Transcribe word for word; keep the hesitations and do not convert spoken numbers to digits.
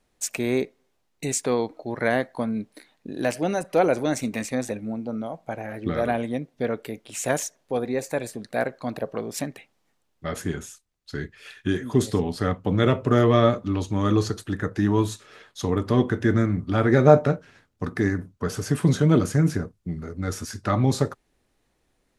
es que esto ocurra con las buenas, todas las buenas intenciones del mundo, ¿no? Para ayudar a Claro, alguien, pero que quizás podría hasta resultar contraproducente. así es. Sí, y justo, o Interesante. sea, poner a prueba los modelos explicativos, sobre todo que tienen larga data, porque pues así funciona la ciencia. Ne- Necesitamos